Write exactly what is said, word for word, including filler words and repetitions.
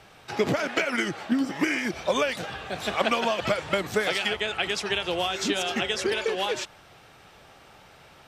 Because Pat Beverly used to be a Laker. I'm no longer Pat Beverly fan. I guess, I guess, I guess we're gonna have to watch. Uh, I guess we're gonna have to watch.